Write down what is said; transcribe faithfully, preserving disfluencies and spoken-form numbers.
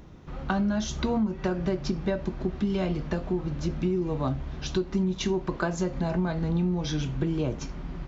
А на что мы тогда тебя покупляли, такого дебилова, что ты ничего показать нормально не можешь, блядь?